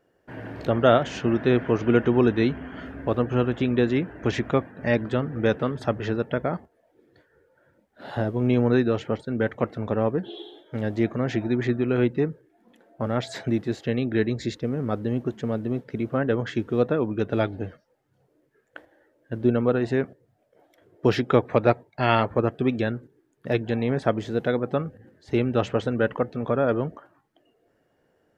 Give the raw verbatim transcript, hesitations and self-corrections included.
তো আমরা শুরুতে পোস্টগুলো একটু বলে দিই। প্রথম পোস্ট হচ্ছে ইংরেজি প্রশিক্ষক একজন, বেতন ছাব্বিশ হাজার টাকা এবং নিয়ম অনুযায়ী দশ পার্সেন্ট ব্যাট কর্তন করা হবে। যে কোনো স্বীকৃত বিশ্ববিদ্যালয় হইতে অনার্স দ্বিতীয় শ্রেণী গ্রেডিং সিস্টেমে মাধ্যমিক উচ্চ মাধ্যমিক থ্রি পয়েন্ট এবং শিক্ষকতায় অভিজ্ঞতা লাগবে। দুই নম্বর হয়েছে প্রশিক্ষক পদার্থবিজ্ঞান একজন নিয়মে ছাব্বিশ হাজার টাকা বেতন, সেম দশ পার্সেন্ট ব্যাট কর্তন করা এবং